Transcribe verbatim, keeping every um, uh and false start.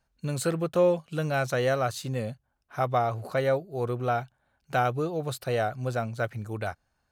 नोंसोरबोथ लोङा जाया लासिनो हाबा हुखायाव अरोब्ला दाबो अबस्थाया मोजां जाफिनगौदा